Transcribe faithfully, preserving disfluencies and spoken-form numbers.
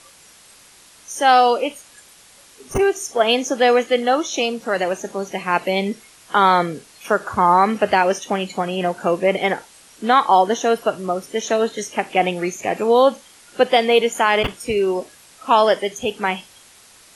So, it's to explain, so there was the No Shame tour that was supposed to happen um, for Calm, but that was twenty twenty, you know, COVID, and not all the shows, but most of the shows just kept getting rescheduled. But then they decided to call it the Take My